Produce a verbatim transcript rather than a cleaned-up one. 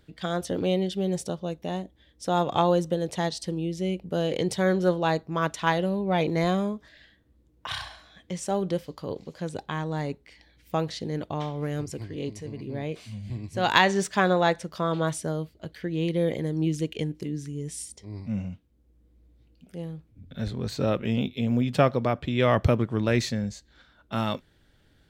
concert management and stuff like that. So I've always been attached to music. But in terms of like my title right now, it's so difficult because I like function in all realms of creativity, right? So I just kind of like to call myself a creator and a music enthusiast. Mm. Yeah. That's what's up. And, and when you talk about P R, public relations, um,